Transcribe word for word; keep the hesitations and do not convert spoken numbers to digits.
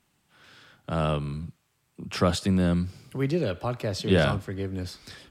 um, trusting them. We did a podcast series yeah. on forgiveness.